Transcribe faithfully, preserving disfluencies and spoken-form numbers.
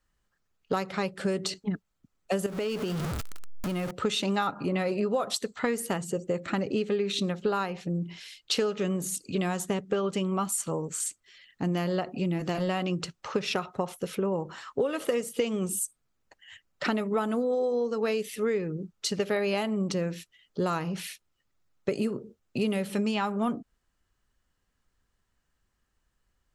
like I could yeah. as a baby, you know, pushing up. You know, you watch the process of the kind of evolution of life and children's, you know, as they're building muscles and they're, you know, they're learning to push up off the floor. All of those things kind of run all the way through to the very end of life. But you, you know, for me, I want